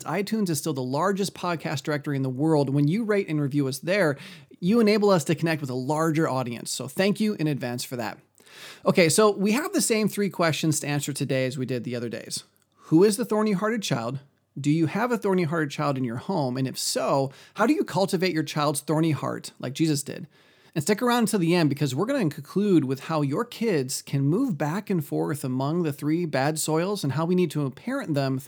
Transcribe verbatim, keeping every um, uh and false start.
iTunes is still the largest podcast directory in the world. When you rate and review us there, you enable us to connect with a larger audience. So thank you in advance for that. Okay, so we have the same three questions to answer today as we did the other days. Who is the thorny-hearted child? Do you have a thorny-hearted child in your home? And if so, how do you cultivate your child's thorny heart like Jesus did? And stick around until the end because we're going to conclude with how your kids can move back and forth among the three bad soils and how we need to parent them